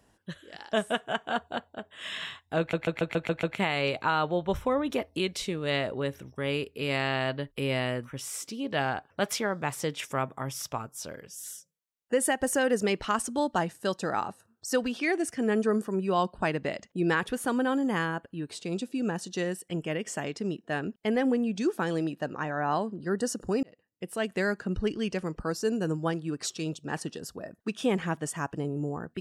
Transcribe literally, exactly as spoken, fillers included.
Yes. okay, okay, okay. Uh, well, before we get into it with Ray and, and Christina, let's hear a message from our sponsors. This episode is made possible by Filter Off. So we hear this conundrum from you all quite a bit. You match with someone on an app, you exchange a few messages and get excited to meet them. And then when you do finally meet them I R L, you're disappointed. It's like they're a completely different person than the one you exchanged messages with. We can't have this happen anymore